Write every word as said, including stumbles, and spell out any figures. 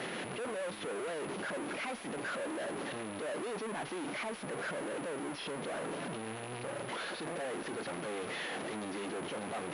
就没有所谓可开始的可能。嗯，对，你已经把自己开始的可能都已经切断了。嗯，对。现在这个长辈给你这个重磅